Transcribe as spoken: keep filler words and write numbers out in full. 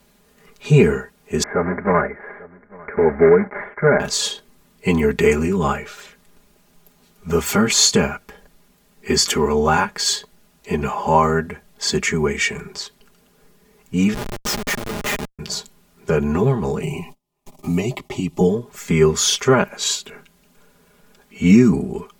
Here is some advice to avoid stress in your daily life. The first step is to relax in hard situations. Even situations that normally make people feel stressed. You